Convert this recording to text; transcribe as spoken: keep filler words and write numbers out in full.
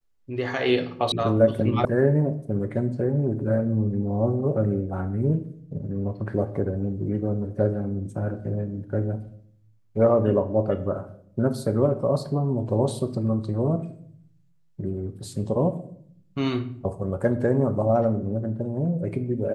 دي حقيقة حصل، أتفق لكن معاك. تاني في مكان تاني بتلاقي إن الموظف العميل لما تطلع كده إن بإيده من كذا من مش عارف إيه من كذا، يقعد يلخبطك بقى. في نفس الوقت أصلا متوسط الانتظار في السنترال أو امم. في مكان تاني، الله أعلم، في مكان تاني إيه أكيد بيبقى